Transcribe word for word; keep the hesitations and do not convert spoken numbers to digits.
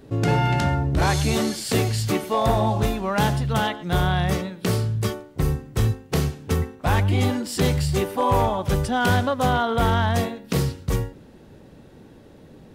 Back in sixty-four we were at it like knives. Back in sixty-four, the time of our lives.